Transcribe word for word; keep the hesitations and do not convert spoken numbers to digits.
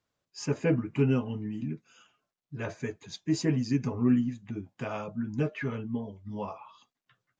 Sa faible teneur en huile l'a faite spécialisée dans l'olive de table naturellement noire.